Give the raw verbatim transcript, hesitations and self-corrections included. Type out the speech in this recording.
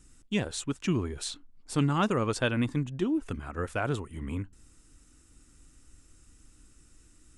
Yes, with Julius. So neither of us had anything to do with the matter, if that is what you mean.